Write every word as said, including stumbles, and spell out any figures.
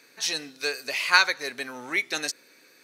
Imagine the, the havoc that had been wreaked on this